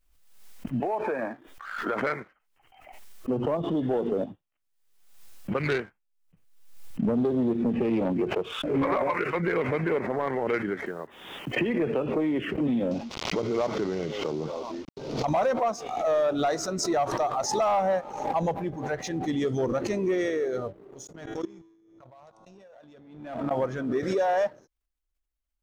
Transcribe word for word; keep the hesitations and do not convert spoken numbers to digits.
Боты. Efendim? तो भी बहुत है बंदे बंदे भी जितने चाहिए होंगे सर बंदे और बंदे और सामान रेडी रखें आप ठीक है सर कोई इशू नहीं है बस आप चलेंगे इंशाल्लाह हमारे पास लाइसेंस याफ्ता असला है हम अपनी प्रोटेक्शन के लिए वो रखेंगे उसमें कोई कबाहत नहीं है अली अमीन ने अपना वर्जन दे दिया है